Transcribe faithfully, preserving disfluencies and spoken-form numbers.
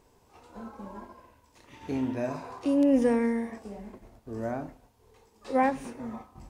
In the in the ref, ref